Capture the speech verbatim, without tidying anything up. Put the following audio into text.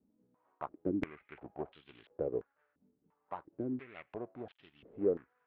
pactando los presupuestos del Estado, pactando la propia sedición